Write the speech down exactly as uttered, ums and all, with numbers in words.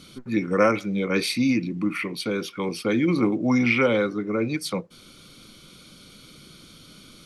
люди, граждане России или бывшего Советского Союза, уезжая за границу,